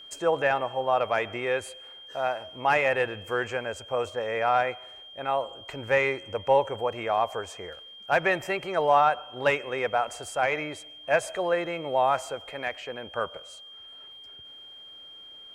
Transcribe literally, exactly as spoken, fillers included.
Distill down a whole lot of ideas, uh, my edited version as opposed to A I, and I'll convey the bulk of what he offers here. I've been thinking a lot lately about society's escalating loss of connection and purpose.